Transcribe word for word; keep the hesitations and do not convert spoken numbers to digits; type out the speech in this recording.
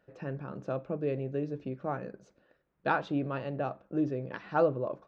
ten pounds, so I'll probably only lose a few clients. But actually, you might end up losing a hell of a lot of